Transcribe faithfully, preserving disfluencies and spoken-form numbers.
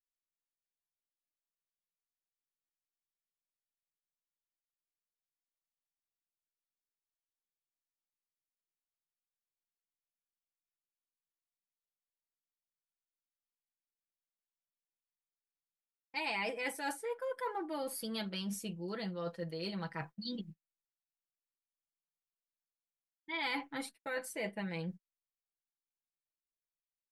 É, aí é só você colocar uma bolsinha bem segura em volta dele, uma capinha. É, acho que pode ser também.